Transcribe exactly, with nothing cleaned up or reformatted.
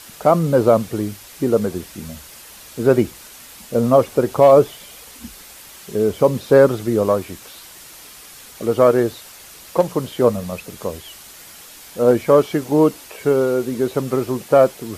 camp més ampli i la medicina. És a dir, el nostre cos eh, som sers biològics. Aleshores, com funciona el nostre cos? Això ha sigut, eh, diguéssim, resultat,